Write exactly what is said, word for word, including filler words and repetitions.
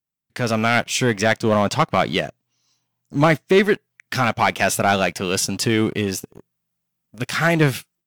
because I'm not sure exactly what I want to talk about yet. My favorite kind of podcast that I like to listen to is the kind of